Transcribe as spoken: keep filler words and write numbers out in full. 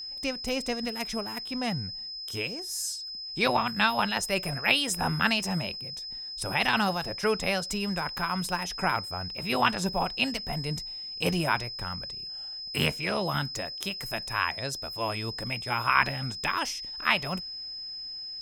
taste of intellectual acumen. Guess? You won't know unless they can raise the money to make it. So head on over to truetalesteam.com slash crowdfund if you want to support independent, idiotic comedy. If you want to kick the tires before you commit your hard-earned dosh, I don't